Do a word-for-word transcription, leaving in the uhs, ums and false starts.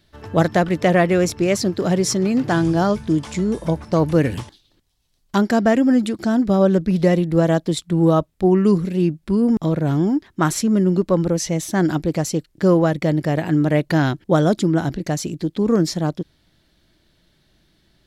Warta Berita Radio S B S untuk hari Senin tanggal tujuh Oktober. Angka baru menunjukkan bahwa lebih dari dua ratus dua puluh ribu orang masih menunggu pemrosesan aplikasi kewarganegaraan mereka, walau jumlah aplikasi itu turun seratus